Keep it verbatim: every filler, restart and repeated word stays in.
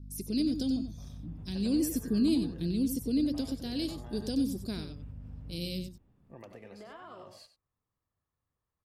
סיכונים יותר, הניהול סיכונים, הניהול סיכונים בתוך התהליך הוא יותר מבוקר.